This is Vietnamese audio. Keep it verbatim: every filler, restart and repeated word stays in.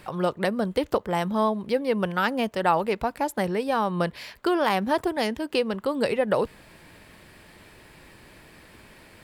động lực để mình tiếp tục làm hơn. Giống như mình nói ngay từ đầu cái podcast này, lý do mà mình cứ làm hết thứ này thứ kia, mình cứ nghĩ ra đủ